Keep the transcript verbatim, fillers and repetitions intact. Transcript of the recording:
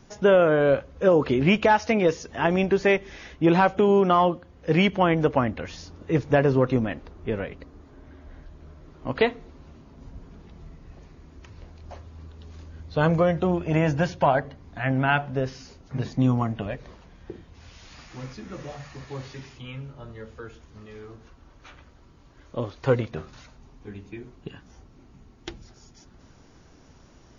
the okay recasting. Yes, I mean to say you'll have to now repoint the pointers if that is what you meant. You're right. Okay. So I'm going to erase this part and map this this new one to it. What's in the box before sixteen on your first new? Oh, thirty-two. thirty-two? Yeah.